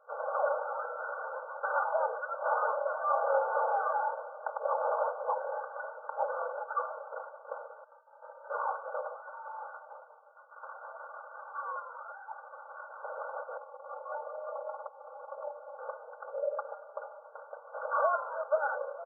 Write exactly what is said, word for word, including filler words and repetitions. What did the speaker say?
Watch your back.